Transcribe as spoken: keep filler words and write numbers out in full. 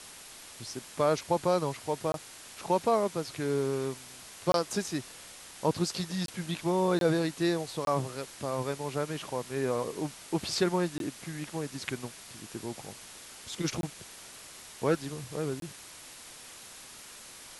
Je sais pas, je crois pas, non, je crois pas. Je crois pas, hein, parce que. Enfin, tu sais, c'est. Entre ce qu'ils disent publiquement et la vérité, on saura vra- pas vraiment jamais, je crois. Mais euh, o- officiellement et di- publiquement, ils disent que non, qu'ils étaient pas au courant. Ce que je trouve. Ouais, dis-moi, ouais, vas-y.